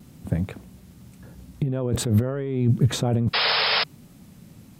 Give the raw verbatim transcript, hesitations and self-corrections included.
I think. You know, it's a very exciting